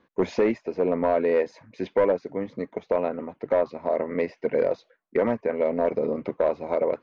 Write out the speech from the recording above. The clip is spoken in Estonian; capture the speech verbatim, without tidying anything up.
kus seista selle maali ees, siis pole see kunstnikust olenemata kaasahaarav meistrireas ja ometi on Leonardo tuntud kaasahaaravat.